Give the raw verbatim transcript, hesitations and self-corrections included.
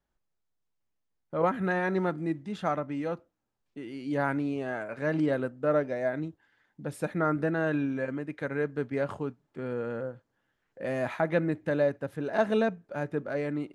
هو احنا يعني ما بنديش عربيات يعني غالية للدرجة يعني. بس احنا عندنا الميديكال ريب بياخد آه، آه، حاجة من التلاتة في الأغلب هتبقى يعني